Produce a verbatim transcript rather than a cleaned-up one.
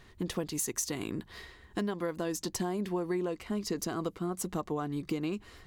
in twenty sixteen. A number of those detained were relocated to other parts of Papua New Guinea,